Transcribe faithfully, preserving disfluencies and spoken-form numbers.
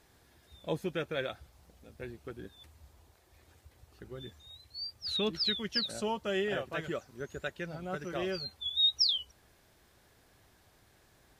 Olha o super atrás já. Atrás de coisa dele. Chegou ali. Solto? O tico-tico é. solto aí, é, ó. Tá aqui, ó. Viu que tá aqui na, na natureza.